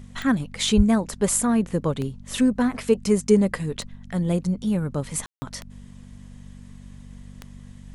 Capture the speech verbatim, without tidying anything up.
Panic, she knelt beside the body, threw back Victor's dinner coat, and laid an ear above his heart.